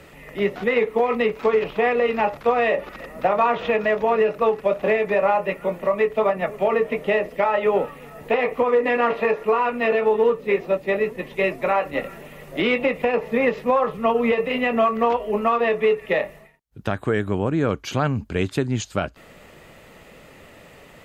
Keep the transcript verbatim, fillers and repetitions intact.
i svih onih koji žele i nastoje da vaše nevolje zloupotrebe rade kompromitovanja politike skaju tekovine naše slavne revolucije i socijalističke izgradnje. Idite svi složno ujedinjeno no, u nove bitke. Tako je govorio član predsjedništva